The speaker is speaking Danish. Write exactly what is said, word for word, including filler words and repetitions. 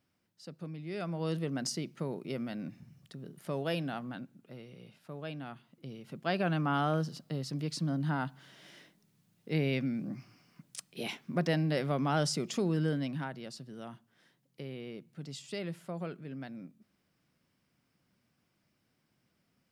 Så på miljøområdet vil man se på, jamen, du ved, forurener, man, øh, forurener øh, fabrikkerne meget, øh, som virksomheden har. Øh, ja, hvordan, hvor meget C O to udledning har de, og så videre. Øh, på det sociale forhold vil man